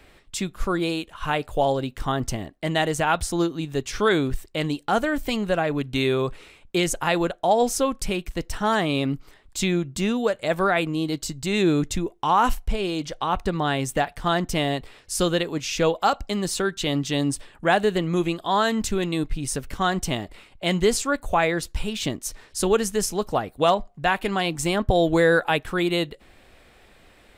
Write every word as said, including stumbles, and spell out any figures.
to create high quality content. And that is absolutely the truth. And the other thing that I would do is I would also take the time to do whatever I needed to do to off-page optimize that content so that it would show up in the search engines rather than moving on to a new piece of content. And this requires patience. So what does this look like? Well, back in my example where I created